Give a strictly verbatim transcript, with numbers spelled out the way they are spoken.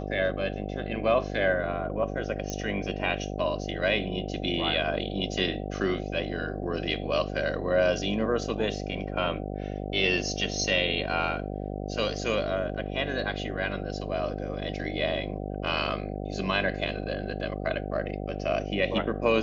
welfare, but in, ter- in welfare, uh, welfare is like a strings attached policy, right? You need to be, right. uh, you need to prove that you're worthy of welfare. Whereas a universal basic income is just say, uh, so so uh, a candidate actually ran on this a while ago, Andrew Yang. Um, he's a minor candidate in the Democratic Party, but uh, he he right. proposed.